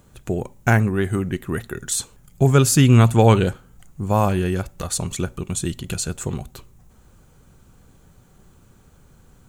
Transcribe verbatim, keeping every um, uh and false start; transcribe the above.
på Angry Hoodic Records. Och välsignat vare varje hjärta som släpper musik i kassettformat.